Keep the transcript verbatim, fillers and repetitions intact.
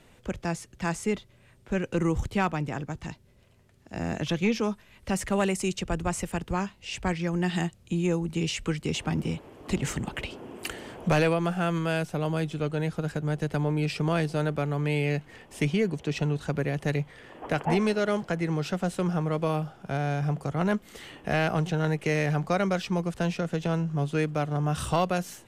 پر تاثیر پر روغتیا باندې البته ژغېږو. تاسو کولی شئ چې په دوه صفر دوه شپږ یو نهه یو دېرش شپږ دېرش باندې تلفن وکړئ. بله و ما هم سلام های جداگانه خود خدمت تمامی شما ایزان برنامه صحی گفت و شنود خبری اتری تقدیم می دارم. قدیر مشرف هستم همراه با همکارانم. آنچنانه که همکارم بر شما گفتن شافع جان، موضوع برنامه خواب است.